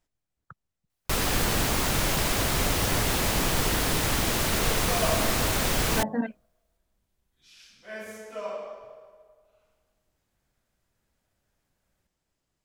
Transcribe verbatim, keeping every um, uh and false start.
Exatamente. Schwester!